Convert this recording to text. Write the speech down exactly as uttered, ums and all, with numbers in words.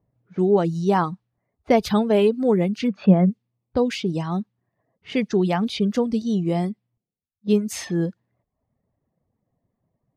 如我一样，在成为牧人之前都是羊，是主羊群中的一员，因此